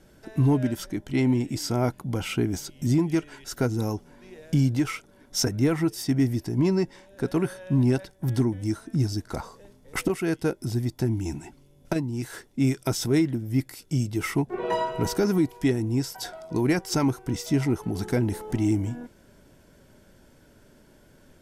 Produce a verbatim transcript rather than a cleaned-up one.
Нобелевской премии Исаак Башевец Зингер сказал: «Идиш содержит в себе витамины, которых нет в других языках». Что же это за витамины? О них и о своей любви к идишу рассказывает пианист, лауреат самых престижных музыкальных премий,